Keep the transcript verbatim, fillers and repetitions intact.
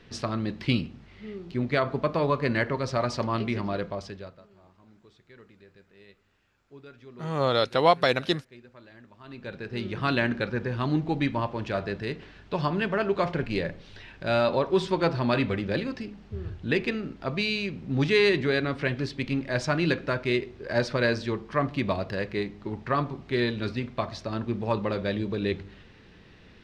पाकिस्तान में थी, क्योंकि आपको पता होगा कि नेटो का सारा सामान भी हमारे पास से जाता था, हम उनको सिक्योरिटी देते थे। उधर जो लोग जवाब पाए ना कि कई दफ़ा लैंड वहाँ नहीं करते थे, यहाँ लैंड करते थे, हम उनको भी वहाँ पहुँचाते थे, तो हमने बड़ा लुक आफ्टर किया है और उस वक्त हमारी बड़ी वैल्यू थी। लेकिन अभी मुझे जो है ना फ्रेंकली स्पीकिंग ऐसा नहीं लगता कि एज़ फार एज़ जो ट्रंप की बात है कि ट्रंप के नज़दीक पाकिस्तान कोई बहुत बड़ा वैल्यूबल एक